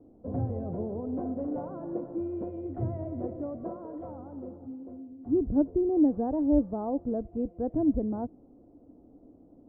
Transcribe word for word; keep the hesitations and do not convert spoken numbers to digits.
ये भक्ति में नजारा है वाओ क्लब के प्रथम जन्माष्टमी